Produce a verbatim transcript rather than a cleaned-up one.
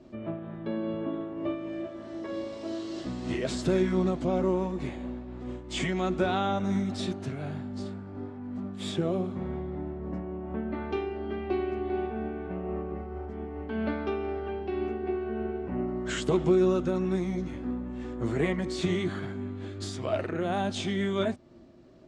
Я стою на пороге, чемоданы и тетрадь, все. Что было до ныне, время тихо сворачивать.